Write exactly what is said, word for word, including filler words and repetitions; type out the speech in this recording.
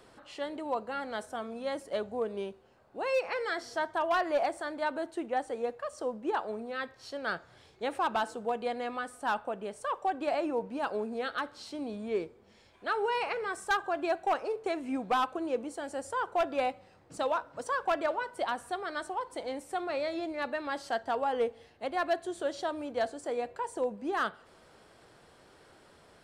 Shendi Wagana some years ago ni. Wey ena Shatawale esande abetu dwa se ye kasa obi a ohia china. Ye fa basobode na ma sa akode. Sa akode e obi a ohia achi ni ye. Na wey ena sa akode ko interview ba ko ne ebisan se sa akode se wa sa akode wate asema na se wate ensema ye ye nua be ma Shatawale e de abetu social media so se ye kasa obi a